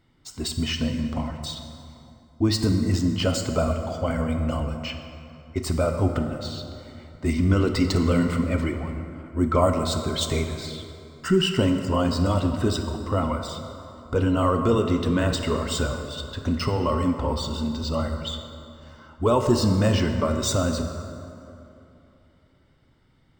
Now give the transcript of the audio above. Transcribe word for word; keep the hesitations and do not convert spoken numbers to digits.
This Mishnah imparts. Wisdom isn't just about acquiring knowledge. It's about openness, the humility to learn from everyone, regardless of their status. True strength lies not in physical prowess, but in our ability to master ourselves, to control our impulses and desires. Wealth isn't measured by the size of